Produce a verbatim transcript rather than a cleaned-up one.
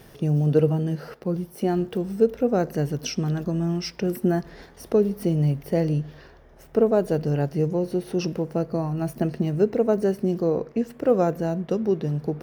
Umundurowanych policjantów wyprowadza zatrzymanego mężczyznę z policyjnej celi, wprowadza do radiowozu służbowego, następnie wyprowadza z niego i wprowadza do budynku